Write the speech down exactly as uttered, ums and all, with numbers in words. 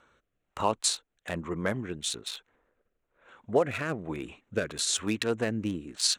thoughts, and remembrances. What have we that is sweeter than these?